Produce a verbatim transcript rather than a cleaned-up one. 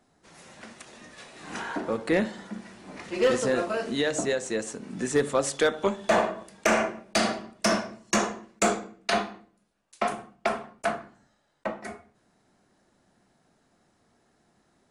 Okay. This is, yes, yes, yes. This is first step.